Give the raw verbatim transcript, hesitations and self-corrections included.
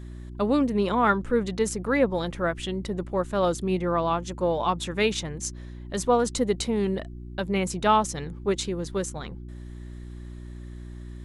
A wound in the arm proved a disagreeable interruption to the poor fellow's meteorological observations, as well as to the tune of Nancy Dawson, which he was whistling.